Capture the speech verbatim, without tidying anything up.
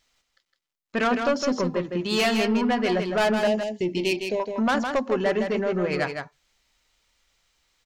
Pronto se convertirían en una de las bandas de directo más populares de Noruega.